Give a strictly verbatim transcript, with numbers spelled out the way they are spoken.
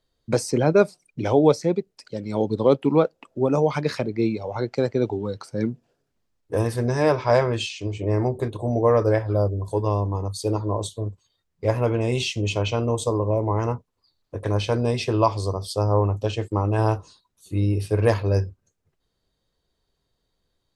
بس الهدف اللي هو ثابت، يعني هو بيتغير طول الوقت، ولا هو حاجه خارجيه، هو حاجه كده كده جواك، فاهم؟ يعني في النهاية الحياة مش مش يعني ممكن تكون مجرد رحلة بناخدها مع نفسنا احنا أصلا. يعني احنا بنعيش مش عشان نوصل لغاية معينة، لكن عشان نعيش اللحظة نفسها ونكتشف معناها في في الرحلة.